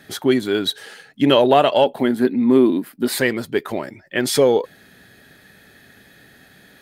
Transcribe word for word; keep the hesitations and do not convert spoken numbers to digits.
squeeze is, you know, a lot of altcoins didn't move the same as Bitcoin. And so